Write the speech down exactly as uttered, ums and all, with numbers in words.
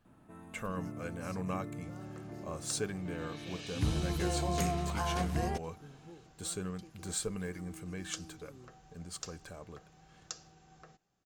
term an Anunnaki uh, sitting there with them, and I guess he's teaching or disseminating information to them in this clay tablet.